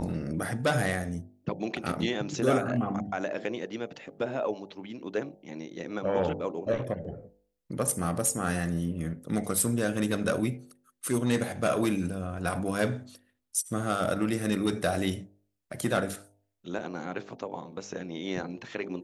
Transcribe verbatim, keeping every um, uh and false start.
مم، بحبها يعني. طب ممكن آه، تديني ممكن امثله دول على عامة عامة. على اغاني قديمه بتحبها او مطربين قدام، يعني يا اما مطرب او اه اه الاغنيه؟ طبعا. بسمع بسمع يعني ام كلثوم ليها اغاني جامده قوي. في اغنيه بحبها قوي ل- لعبد الوهاب، اسمها قالوا لي هاني الود عليه، اكيد عارفها. لا انا عارفها طبعا، بس يعني ايه، يعني انت خارج من